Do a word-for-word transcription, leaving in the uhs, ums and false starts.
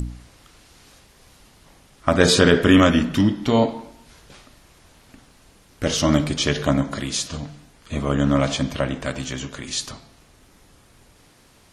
ad essere prima di tutto persone che cercano Cristo e vogliono la centralità di Gesù Cristo.